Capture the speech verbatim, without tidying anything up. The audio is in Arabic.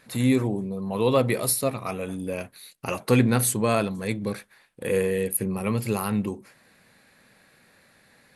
كتير، وان الموضوع ده بيأثر على ال... على الطالب نفسه بقى لما يكبر، آه، في المعلومات اللي عنده.